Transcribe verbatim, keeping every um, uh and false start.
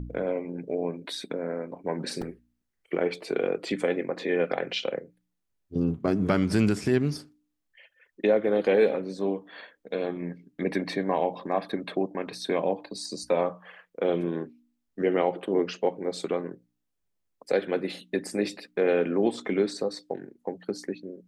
ähm, und äh, nochmal ein bisschen vielleicht äh, tiefer in die Materie reinsteigen. Bei, beim Sinn des Lebens? Ja, generell, also so ähm, mit dem Thema auch nach dem Tod meintest du ja auch, dass es da, ähm, wir haben ja auch darüber gesprochen, dass du dann, sag ich mal, dich jetzt nicht äh, losgelöst hast vom, vom christlichen